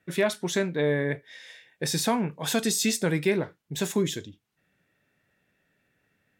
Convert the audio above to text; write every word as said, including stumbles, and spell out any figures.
halvfjerds procent af, af sæsonen, og så til sidst, når det gælder, så fryser de.